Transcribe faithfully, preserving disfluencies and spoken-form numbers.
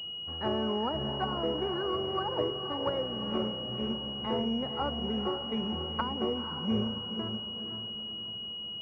And what some do, I hate the way you eat, and your ugly feet, I hate you.